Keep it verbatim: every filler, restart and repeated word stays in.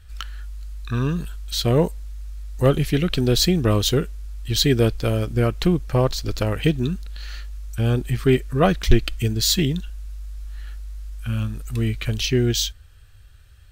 Mm, so, well, if you look in the scene browser, you see that uh, there are two parts that are hidden, and if we right click in the scene and we can choose